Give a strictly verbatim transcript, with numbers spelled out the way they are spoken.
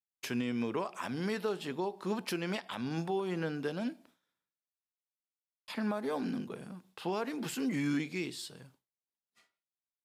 주님으로 안 믿어지고 그 주님이 안 보이는 데는 할 말이 없는 거예요. 부활이 무슨 유익이 있어요?